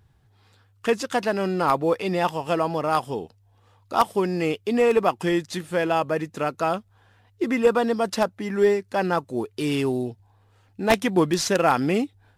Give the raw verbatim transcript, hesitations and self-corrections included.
Kgetsi kgatlhanong nabo e ne ya gogelwa morago ka gonne e ne le bakgweetsi fela ba ditraka ebile ba ne ba thapilwe ka nako eo. Nna ke Bobby Serame